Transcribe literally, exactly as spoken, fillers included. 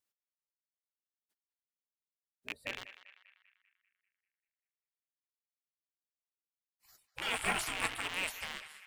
Eh sì. No, però sono d'accordo.